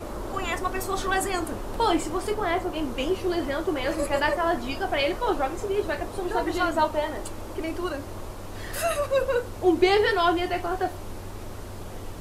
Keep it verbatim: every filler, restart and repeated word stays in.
Conhece uma pessoa chulezenta. Pô, e se você conhece alguém bem chulezento mesmo, quer dar aquela dica pra ele, pô, joga esse vídeo, vai que a pessoa não sabe higienizar o pé, né? Que nem tu, né? Um beijo enorme e até quarta-feira.